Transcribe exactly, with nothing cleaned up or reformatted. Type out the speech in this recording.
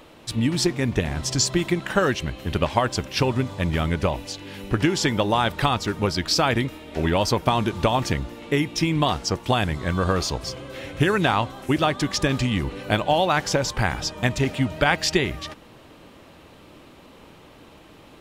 music and dance to speak encouragement into the hearts of children and young adults. Producing the live concert was exciting, but we also found it daunting. eighteen months of planning and rehearsals. Here and now, we'd like to extend to you an all-access pass and take you backstage